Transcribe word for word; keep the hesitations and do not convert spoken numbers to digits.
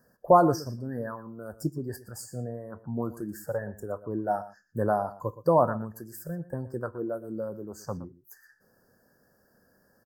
Qua lo Chardonnay ha un tipo di espressione molto differente da quella della Côte d'Or, molto differente anche da quella del, dello Chablis.